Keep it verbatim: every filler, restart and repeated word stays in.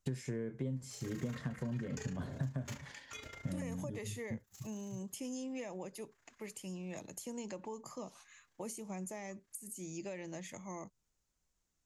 就是边骑边看风景是吗？对，或者是嗯听音乐，我就不是听音乐了，听那个播客。我喜欢在自己一个人的时候